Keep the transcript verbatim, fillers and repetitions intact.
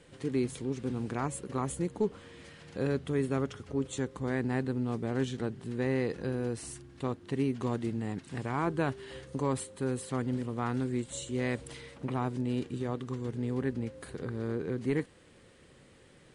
ili Službenom glasniku. To je izdavačka kuća koja je nedavno obeležila dvesto tri godine rada. Gost Sonja Milovanović je glavni i odgovorni urednik, direktor